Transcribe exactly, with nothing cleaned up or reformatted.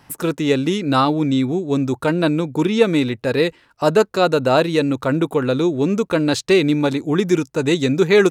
ಸಂಸ್ಕೃತಿಯಲ್ಲಿ ನಾವು ನೀವು ಒಂದು ಕಣ್ಣನ್ನು ಗುರಿಯ ಮೇಲಿಟ್ಟರೆ ಅದಕ್ಕಾದ ದಾರಿಯನ್ನು ಕಂಡುಕೊಳ್ಳಲು ಒಂದು ಕಣ್ಣಷ್ಟೇ ನಿಮ್ಮಲ್ಲಿ ಉಳಿದಿರುತ್ತದೆ ಎಂದು ಹೇಳುತ್ತಾರೆ.